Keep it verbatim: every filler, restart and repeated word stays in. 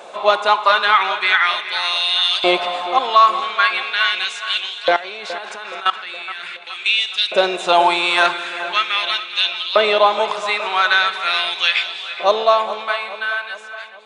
وتقنع بعطائك. اللهم إنا نسألك عيشة نقية وميتة سوية ومردا غير مخز ولا فاضح. اللهم إنا